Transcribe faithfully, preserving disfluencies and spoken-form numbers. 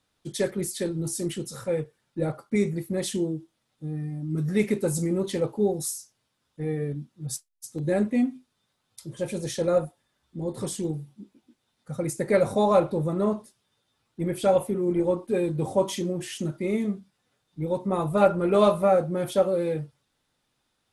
צ'קליסט של נושאים שהוא צריך להקפיד לפני שהוא מדליק את הזמינות של הקורס לסטודנטים. אני חושב שזה שלב מאוד חשוב, ככה להסתכל אחורה על תובנות, אם אפשר אפילו לראות דוחות שימוש שנתיים, לראות מה עבד, מה לא עבד, מה אפשר